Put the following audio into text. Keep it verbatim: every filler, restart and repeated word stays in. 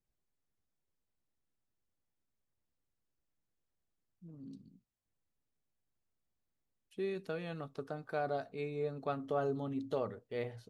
Mm, sí, está bien, no está tan cara. Y en cuanto al monitor, ¿es